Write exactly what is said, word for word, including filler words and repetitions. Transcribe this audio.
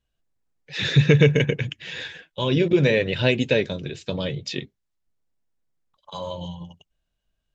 あ、湯船に入りたい感じですか、毎日？ああ。